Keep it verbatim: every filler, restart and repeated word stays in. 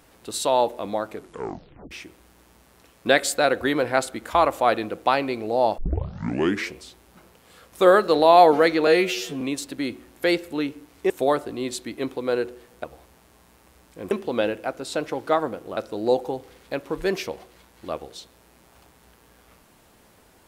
to solve a market issue. Next, that agreement has to be codified into binding law regulations. Third, the law or regulation needs to be faithfully enforced. It needs to be implemented and implemented at the central government, at the local and provincial levels.